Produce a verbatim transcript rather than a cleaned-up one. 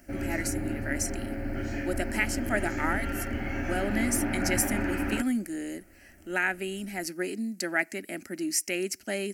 Patterson University. With a passion for the arts, wellness, and just simply feeling good, Lavigne has written, directed, and produced stage plays